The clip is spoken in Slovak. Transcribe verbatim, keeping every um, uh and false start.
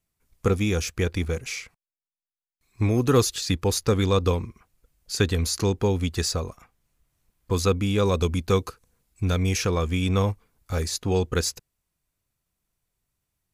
prvý až piaty verš. Múdrosť si postavila dom, sedem stĺpov vytesala. Pozabíjala dobytok, namiešala víno, aj stôl pre stôl.